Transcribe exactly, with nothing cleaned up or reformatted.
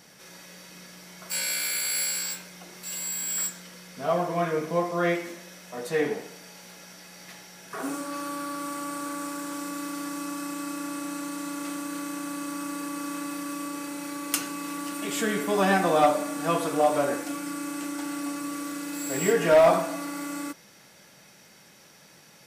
Now we're going to incorporate our table. Make sure you pull the handle out. It helps it a lot better. And your job